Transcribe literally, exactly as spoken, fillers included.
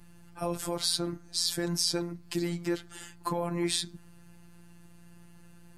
Halvorsen, Svensson, Krieger, Cornelius